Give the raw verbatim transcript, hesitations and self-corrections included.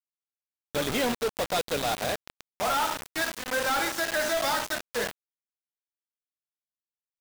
कल ही हमको पता चला है। और आप जिम्मेदारी से कैसे भाग सकते हैं?